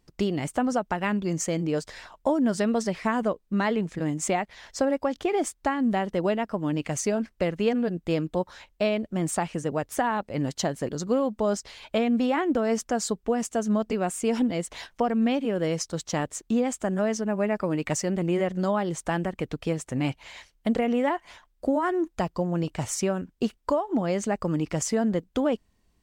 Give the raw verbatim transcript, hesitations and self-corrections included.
rutina, estamos apagando incendios o nos hemos dejado mal influenciar sobre cualquier estándar de buena comunicación, perdiendo en tiempo en mensajes de WhatsApp, en los chats de los grupos, enviando estas supuestas motivaciones por medio de estos chats. Y esta no es una buena comunicación de líder, no al estándar que tú quieres tener. En realidad, ¿cuánta comunicación y cómo es la comunicación de tu equipo